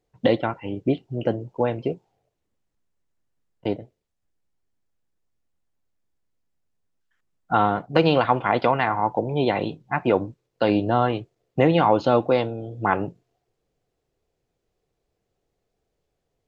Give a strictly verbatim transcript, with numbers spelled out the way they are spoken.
để cho thầy biết thông tin của em trước. Thì à, tất nhiên là không phải chỗ nào họ cũng như vậy, áp dụng tùy nơi. Nếu như hồ sơ của em mạnh